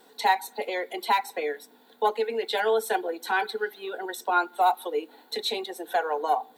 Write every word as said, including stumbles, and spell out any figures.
taxpayer, and taxpayers, while giving the General Assembly time to review and respond thoughtfully to changes in federal law.